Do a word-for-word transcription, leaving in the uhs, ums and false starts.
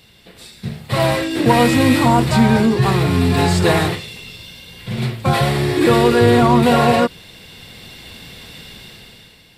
Wasn't hard to understand. You're the only